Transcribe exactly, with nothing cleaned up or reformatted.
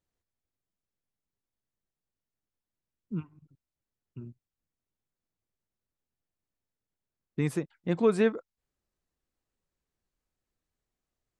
Uhum. Sim, sim. Inclusive,